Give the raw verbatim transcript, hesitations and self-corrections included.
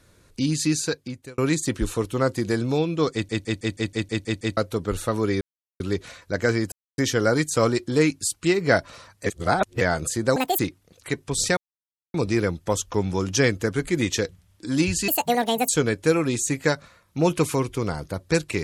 ISIS, i terroristi più fortunati del mondo, e, e, e, e, e, e, e fatto per favorirli. La casa editrice La Rizzoli, lei spiega, e anzi da un che possiamo dire un po' sconvolgente, perché dice l'ISIS è un'organizzazione terroristica molto fortunata. Perché?